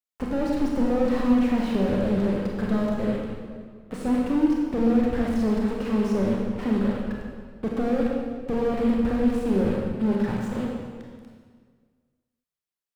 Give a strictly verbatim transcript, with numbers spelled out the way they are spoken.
The first was the Lord High Treasurer of England, Godolphin. The second, the Lord President of the Council, Pembroke. The third, the Lord Privy Seal, Newcastle.